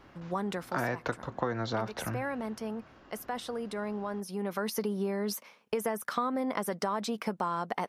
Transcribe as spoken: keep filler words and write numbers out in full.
wonderful spectrum, and experimenting, especially during one's university years, is as common as a dodgy kebab at